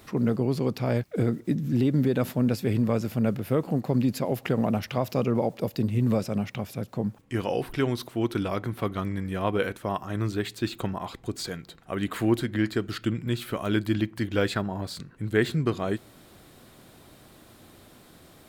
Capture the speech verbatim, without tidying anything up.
schon der größere Teil, äh, leben wir davon, dass wir Hinweise von der Bevölkerung kommen, die zur Aufklärung einer Straftat oder überhaupt auf den Hinweis einer Straftat kommen. Ihre Aufklärungsquote lag im vergangenen Jahr bei etwa einundsechzig Komma acht Prozent. Aber die Quote gilt ja bestimmt nicht für alle Delikte gleichermaßen. In welchen Bereichen